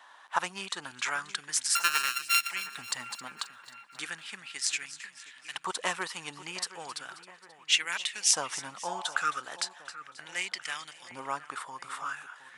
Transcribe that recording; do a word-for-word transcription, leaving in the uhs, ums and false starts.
Having eaten and drunk to Mister Sniveling's supreme contentment, given him his drink, and put everything in neat order, she wrapped herself in an old coverlet and laid it down upon the rug before the fire.